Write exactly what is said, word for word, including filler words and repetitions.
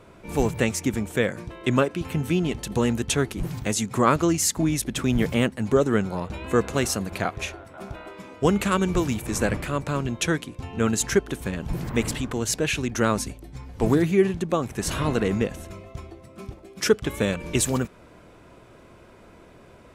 full of Thanksgiving fare. It might be convenient to blame the turkey as you groggily squeeze between your aunt and brother-in-law for a place on the couch. One common belief is that a compound in turkey, known as tryptophan, makes people especially drowsy. But we're here to debunk this holiday myth. Tryptophan is one of